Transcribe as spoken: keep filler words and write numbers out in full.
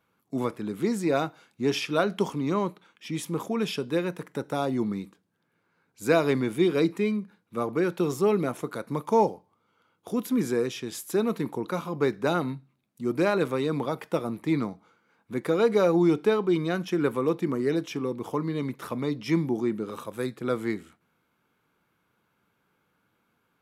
ובטלוויזיה יש שלל תוכניות שישמחו לשדר את הקטטה היומית. זה הרי מביא רייטינג והרבה יותר זול מהפקת מקור. חוץ מזה שסצנות עם כל כך הרבה דם יודע לביים רק טרנטינו, וכרגע הוא יותר בעניין של לבלות עם הילד שלו בכל מיני מתחמי ג'ימבורי ברחבי תל אביב.